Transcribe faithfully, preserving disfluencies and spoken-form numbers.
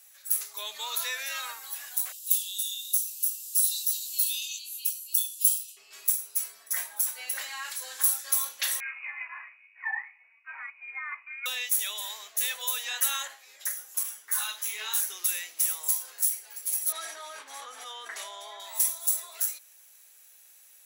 Como te vea. Como te vea con otro dueño te voy a dar a ti a tu dueño. No, no, no, no, no.